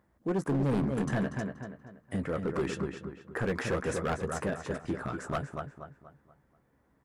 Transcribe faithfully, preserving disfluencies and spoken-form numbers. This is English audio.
What is the name of the tenant? Interrupted Lucian, cutting short this rapid sketch of Peacock's life.